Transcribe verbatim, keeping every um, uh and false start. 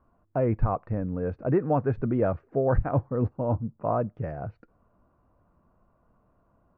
a top ten list. I didn't want this to be a four hour long podcast.